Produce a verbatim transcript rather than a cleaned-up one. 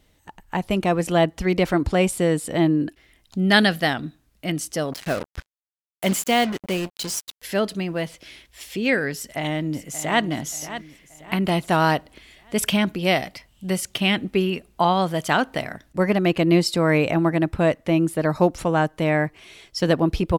I think I was led three different places, and none of them instilled hope. Instead, they just filled me with fears and, and sadness. sadness. And I thought, this can't be it. This can't be all that's out there. We're going to make a news story, and we're going to put things that are hopeful out there so that when people